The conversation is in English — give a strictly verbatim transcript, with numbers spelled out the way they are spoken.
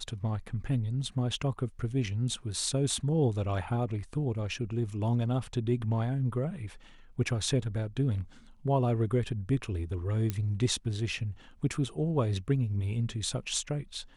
of my companions, my stock of provisions was so small that I hardly thought I should live long enough to dig my own grave, which I set about doing, while I regretted bitterly the roving disposition which was always bringing me into such straits,